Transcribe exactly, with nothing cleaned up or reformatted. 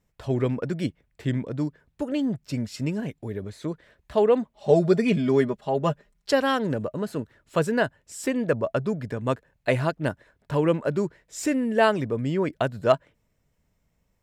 ꯊꯧꯔꯝ ꯑꯗꯨꯒꯤ ꯊꯤꯝ ꯑꯗꯨ ꯄꯨꯛꯅꯤꯡ ꯆꯤꯡꯁꯤꯟꯅꯤꯡꯉꯥꯏ ꯑꯣꯏꯔꯕꯁꯨ ꯊꯧꯔꯝ ꯍꯧꯕꯗꯒꯤ ꯂꯣꯏꯕ ꯐꯥꯎꯕ ꯆꯔꯥꯡꯅꯕ ꯑꯃꯁꯨꯡ ꯐꯖꯅ ꯁꯤꯟꯗꯕ ꯑꯗꯨꯒꯤꯗꯃꯛ ꯑꯩꯍꯥꯛꯅ ꯊꯧꯔꯝ ꯑꯗꯨ ꯁꯤꯟ-ꯂꯥꯡꯂꯤꯕ ꯃꯤꯑꯣꯏ ꯑꯗꯨꯗ